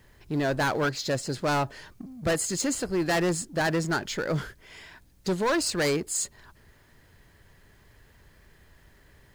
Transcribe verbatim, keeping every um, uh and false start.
you know, that works just as well. But statistically, that is that is not true. Divorce rates